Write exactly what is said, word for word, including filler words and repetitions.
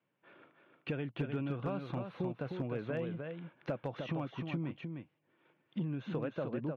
car il te donnera sans faute à son réveil ta portion accoutumée. Il ne saurait tarder beaucoup.